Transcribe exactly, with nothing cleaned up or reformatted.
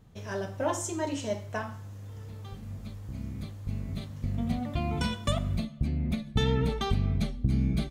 Alla prossima ricetta!